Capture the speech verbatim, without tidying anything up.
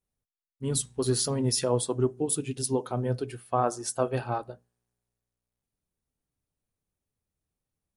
Minha suposição inicial sobre o pulso de deslocamento de fase estava errada.